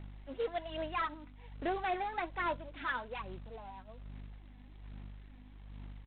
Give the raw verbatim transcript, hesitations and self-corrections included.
ที่วันนี้หรือยังรู้ไหมเรื่องนางกายเป็นข่าวใหญ่ซะแล้ว